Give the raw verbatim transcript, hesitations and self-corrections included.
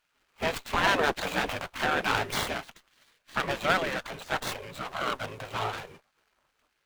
His plan represented a paradigm shift from his earlier conceptions of urban design.